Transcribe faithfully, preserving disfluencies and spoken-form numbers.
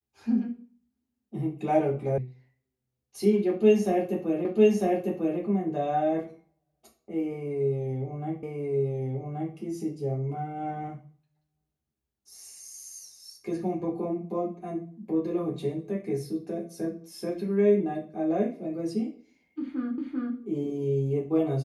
Claro, claro. Sí, yo pues, a ver, te puedo recomendar eh, una que se llama, s- que es como un poco un pop, an- pop de los ochenta, que es Suta- Sat- Saturday Night Alive, algo así. Y es buena,